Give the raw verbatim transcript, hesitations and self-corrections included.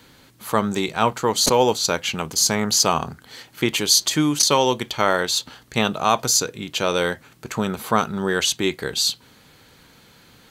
from the outro solo section of the same song. It features two solo guitars panned opposite each other between the front and rear speakers.